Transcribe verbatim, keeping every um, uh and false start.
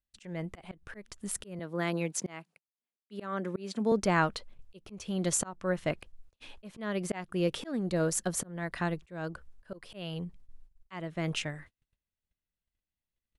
instrument that had pricked the skin of Lanyard's neck. Beyond reasonable doubt, it contained a soporific, if not exactly a killing dose of some narcotic drug, cocaine, at a venture.